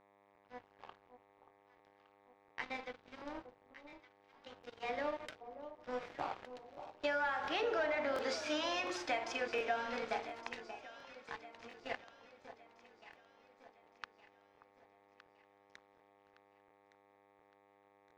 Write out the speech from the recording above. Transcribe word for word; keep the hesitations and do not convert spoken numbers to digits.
Another blue, take the yellow, go frog. You're again going to do the same steps you did on the left. Here.